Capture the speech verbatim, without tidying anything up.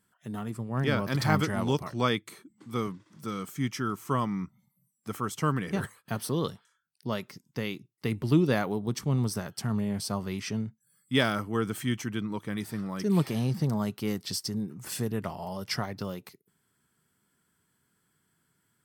and not even worrying yeah, about the time travel. Yeah, and have it look part. like the the future from the first Terminator. Yeah, absolutely. Like they they blew that. Well, which one was that? Terminator Salvation. Yeah, where the future didn't look anything like... Didn't look anything like it. Just didn't fit at all. It tried to like...